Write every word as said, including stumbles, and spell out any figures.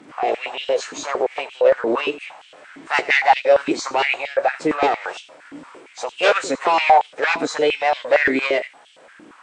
Oh, we do this for several people every week. In fact, I got to go get somebody here in about two hours. So give us a call, drop us an email, or better yet,